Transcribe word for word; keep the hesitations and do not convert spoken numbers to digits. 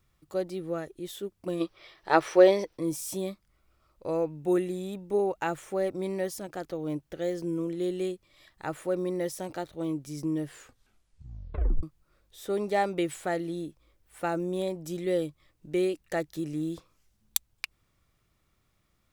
Côte d'Ivoire isukpé afin ancien Bolibo afin mille neuf cent quatre-vingt-treize Noulélé afin mille neuf cent quatre-vingt-dix-neuf Sondiambé Fally Famien Dilué B Kakili